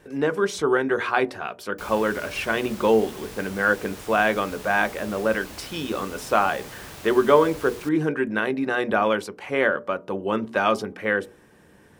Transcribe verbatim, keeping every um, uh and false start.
Never Surrender high tops are colored a shiny gold with an American flag on the back and the letter T on the side. They were going for three hundred ninety-nine dollars a pair, but the one thousand pairs